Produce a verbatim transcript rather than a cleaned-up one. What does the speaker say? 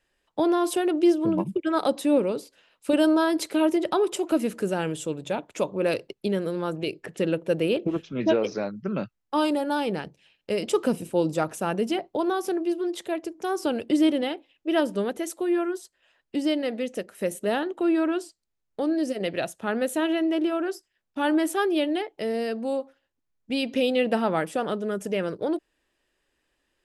Ondan sonra biz bunu bir Tamam. fırına atıyoruz. Fırından çıkartınca ama çok hafif kızarmış olacak. Çok böyle inanılmaz bir kıtırlıkta değil. Kurutmayacağız yani, değil mi? Aynen aynen. Ee, çok hafif olacak sadece. Ondan sonra biz bunu çıkarttıktan sonra üzerine biraz domates koyuyoruz. Üzerine bir tık fesleğen koyuyoruz. Onun üzerine biraz parmesan rendeliyoruz. Parmesan yerine e, bu bir peynir daha var. Şu an adını hatırlayamadım. Onu